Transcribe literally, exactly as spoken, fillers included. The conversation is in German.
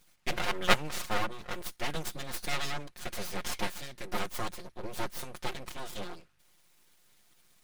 In einem langen Schreiben ans Bildungsministerium kritisiert Steffi die derzeitige Umsetzung der Inklusion.